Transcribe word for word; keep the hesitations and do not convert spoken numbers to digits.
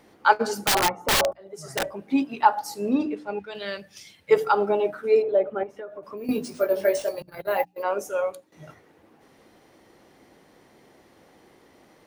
I'm just by myself, and this is like completely up to me if I'm gonna if I'm gonna create like myself a community for the first time in my life, you know. So yeah.